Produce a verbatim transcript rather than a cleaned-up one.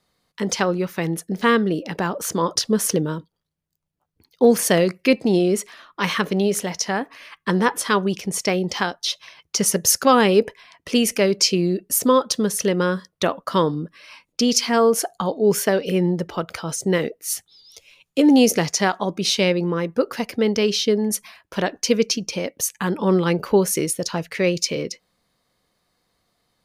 and tell your friends and family about Smart Muslimah. Also, good news, I have a newsletter, and that's how we can stay in touch. To subscribe, please go to smart muslimah dot com. Details are also in the podcast notes. In the newsletter, I'll be sharing my book recommendations, productivity tips, and online courses that I've created.